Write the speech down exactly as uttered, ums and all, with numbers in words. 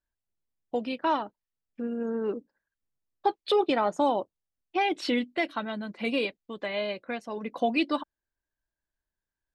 거기가 그 서쪽이라서 해 질 때 가면은 되게 예쁘대. 그래서 우리 거기도